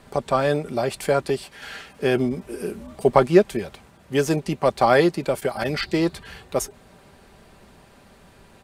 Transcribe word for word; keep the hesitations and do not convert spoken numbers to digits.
Parteien leichtfertig ähm, äh, propagiert wird. Wir sind die Partei, die dafür einsteht, dass